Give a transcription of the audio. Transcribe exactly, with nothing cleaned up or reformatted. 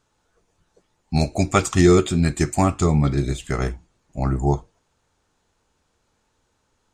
Mon compatriote n'était point homme à désespérer, on le voit.